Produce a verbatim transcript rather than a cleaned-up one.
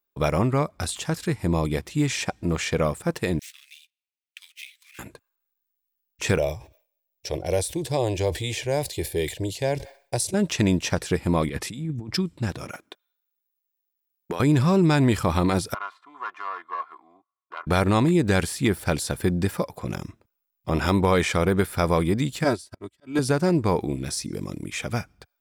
وران را از چتر حمایتی شأن و شرافت انسانی توجیه کنند. چرا؟ چون ارسطو تا آنجا پیش رفت که فکر می کرد اصلاً چنین چتر حمایتی وجود ندارد. با این حال من می خواهم از ارسطو و جایگاه او در برنامه درسی فلسفه دفاع کنم. آن هم با اشاره به فوایدی که از سر و کله زدن با او نصیبمان می شود.